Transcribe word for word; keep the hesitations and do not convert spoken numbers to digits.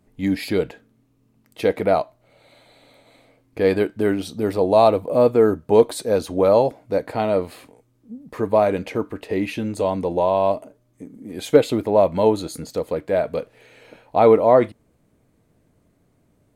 you should. Check it out. Okay, there, there's there's a lot of other books as well that kind of provide interpretations on the law, especially with the law of Moses and stuff like that. But I would argue